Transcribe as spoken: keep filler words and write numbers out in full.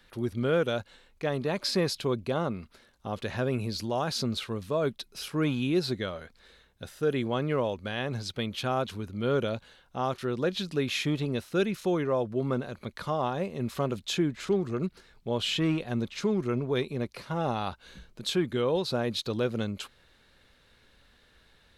with murder gained access to a gun after having his licence revoked three years ago. A thirty-one-year-old man has been charged with murder after allegedly shooting a thirty-four-year-old woman at Mackay in front of two children while she and the children were in a car. The two girls, aged eleven and twelve,